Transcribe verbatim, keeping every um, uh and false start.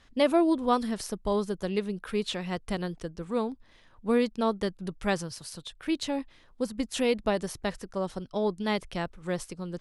Never would one have supposed that a living creature had tenanted the room, were it not that the presence of such a creature was betrayed by the spectacle of an old nightcap resting on the